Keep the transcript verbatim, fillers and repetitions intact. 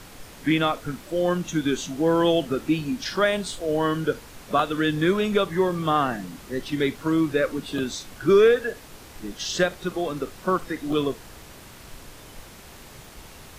Be not conformed to this world, but be ye transformed by the renewing of your mind, that you may prove that which is good, the acceptable, and the perfect will of God.